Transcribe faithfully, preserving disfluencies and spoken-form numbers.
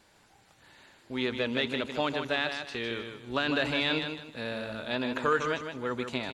We have been making a point of that to lend a hand uh, and encouragement where we can.